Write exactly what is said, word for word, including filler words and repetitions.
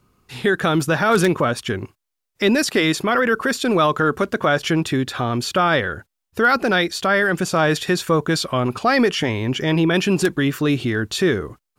Here comes the housing question. In this case, moderator Kristen Welker put the question to Tom Steyer. Throughout the night, Steyer emphasized his focus on climate change, and he mentions it briefly here too.